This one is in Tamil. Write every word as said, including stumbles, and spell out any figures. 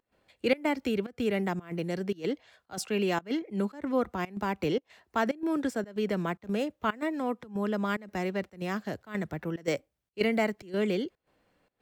இரண்டாயிரத்தி இருபத்தி இரண்டாம் ஆண்டின் இறுதியில் ஆஸ்திரேலியாவில் நுகர்வோர் பயன்பாட்டில் பதிமூன்று சதவீதம் மட்டுமே பண நோட்டு மூலமான பரிவர்த்தனையாக காணப்பட்டுள்ளது. இரண்டாயிரத்தி ஏழில்